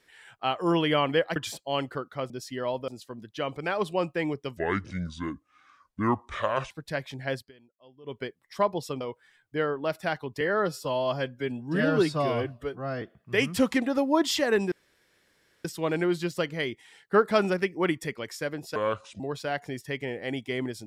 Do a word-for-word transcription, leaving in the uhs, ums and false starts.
uh, early on. They're just on Kirk Cousins this year, all those from the jump. And that was one thing with the Vikings, that their pass protection has been a little bit troublesome, though. Their left tackle, Darisaw, had been really Darisaw, good, but right. mm-hmm. they took him to the woodshed in this one. And it was just like, hey, Kirk Cousins, I think, what did he take, like seven sacks, more sacks than he's taken in any game in his